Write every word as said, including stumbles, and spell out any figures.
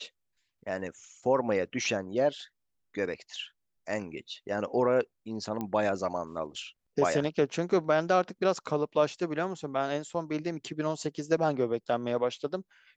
Yani formaya düşen yer göbektir. En geç. Yani orada insanın bayağı zamanını alır. Bayağı. Kesinlikle. Çünkü bende artık biraz kalıplaştı biliyor musun? Ben en son bildiğim iki bin on sekizde ben göbeklenmeye başladım.